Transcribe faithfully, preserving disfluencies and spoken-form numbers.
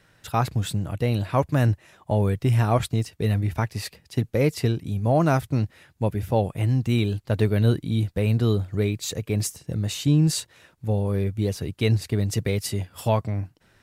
Rasmussen og Daniel Hauptmann, og det her afsnit vender vi faktisk tilbage til i morgen aften, hvor vi får anden del, der dykker ned i bandet Rage Against the Machines, hvor vi altså igen skal vende tilbage til rocken.